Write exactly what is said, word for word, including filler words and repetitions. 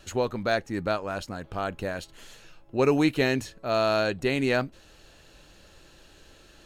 Welcome back to the About Last Night podcast. What a weekend. Uh, Dania,